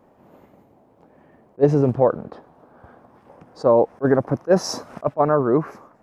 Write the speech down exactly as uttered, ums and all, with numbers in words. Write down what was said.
This is important. So we're going to put this up on our roof.